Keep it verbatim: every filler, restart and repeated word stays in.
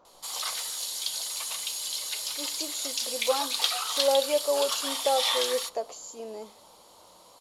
Спустившись к грибам, человека очень так есть токсины.